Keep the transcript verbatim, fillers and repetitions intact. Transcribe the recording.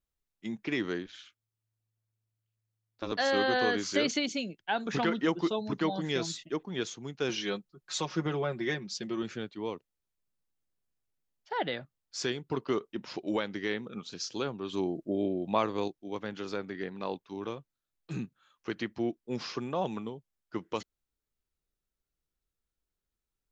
incríveis. Estás a perceber uh, o que eu estou a dizer? Sim, sim, sim. Ambos porque são muito, eu, são porque muito eu conheço, filmes, eu conheço muita gente que só foi ver o Endgame sem ver o Infinity War. Sério? Sim, porque o Endgame, não sei se lembras, o, o Marvel, o Avengers Endgame na altura foi tipo um fenómeno que passou